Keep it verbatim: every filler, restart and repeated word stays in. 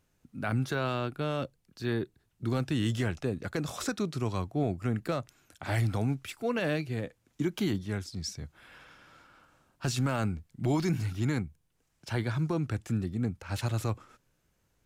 남자가 이제 누구한테 얘기할 때 약간 허세도 들어가고 그러니까 아이 너무 피곤해 걔 이렇게 얘기할 수 있어요. 하지만 모든 얘기는 자기가 한번 뱉은 얘기는 다 살아서